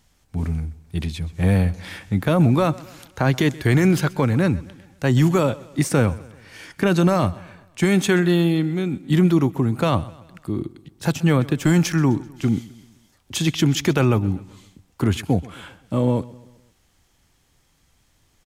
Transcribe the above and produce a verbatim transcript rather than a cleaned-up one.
모르는 일이죠. 예. 그러니까 뭔가 다 이렇게 되는 사건에는 다 이유가 있어요. 그나저나 조현철님은 이름도 그렇고 그러니까 그 사촌 형한테 조현철로 좀 취직 좀 시켜달라고 그러시고 어